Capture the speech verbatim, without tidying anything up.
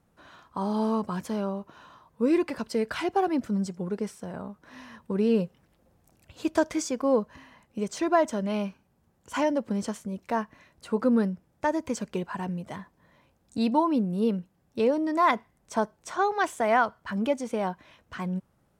아, 맞아요. 왜 이렇게 갑자기 칼바람이 부는지 모르겠어요. 우리 히터 트시고 이제 출발 전에 사연도 보내셨으니까 조금은 따뜻해졌길 바랍니다. 이보미님, 예은 누나, 저 처음 왔어요. 반겨주세요. 반,